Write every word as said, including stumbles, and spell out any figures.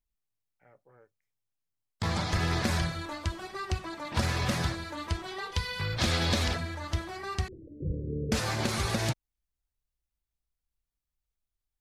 at work.